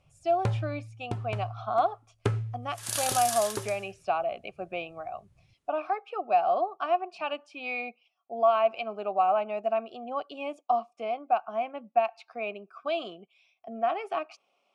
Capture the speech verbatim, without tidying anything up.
Still a true skin queen at heart, and that's where my whole journey started, if we're being real. But I hope you're well. I haven't chatted to you live in a little while. I know that I'm in your ears often, but I am a batch creating queen, and that is actually